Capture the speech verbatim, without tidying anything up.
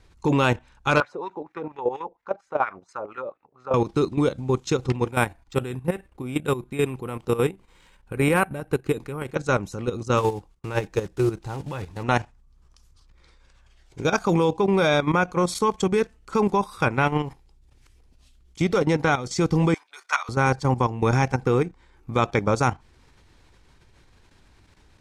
Cùng ngày, Ả Rập Xê Út cũng tuyên bố cắt giảm sản lượng dầu tự nguyện một triệu thùng một ngày cho đến hết quý đầu tiên của năm tới. Riyadh đã thực hiện kế hoạch cắt giảm sản lượng dầu này kể từ tháng bảy năm nay. Gã khổng lồ công nghệ Microsoft cho biết không có khả năng trí tuệ nhân tạo siêu thông minh được tạo ra trong vòng mười hai tháng tới và cảnh báo rằng